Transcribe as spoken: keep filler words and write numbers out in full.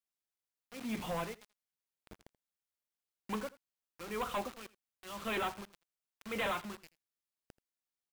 ไม่ดีพอได้มึงก็เดี๋ยวนี้ว่าเขาก็เคยเขาเคยรักมึงไม่ได้รักมึง